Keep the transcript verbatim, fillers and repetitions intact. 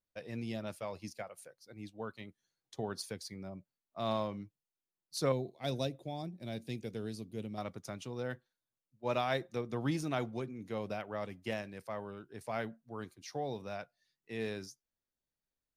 in the N F L he's got to fix, and he's working towards fixing them. Um, so I like Kwon, and I think that there is a good amount of potential there. What I the, the reason I wouldn't go that route again if I were if I were in control of that is